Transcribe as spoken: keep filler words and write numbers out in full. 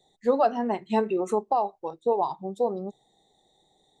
如果他哪天比如说爆火做网红做明星，